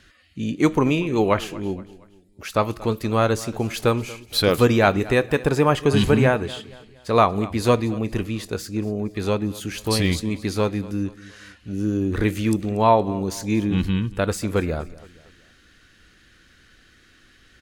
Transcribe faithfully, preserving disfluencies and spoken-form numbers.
E eu, por mim, eu acho... Eu gostava de continuar assim como estamos, certo. variado, e até, até trazer mais coisas uhum. variadas. Sei lá, um episódio, uma entrevista, a seguir um episódio de sugestões, Sim. um episódio de, de review de um álbum, a seguir, uhum. estar assim variado.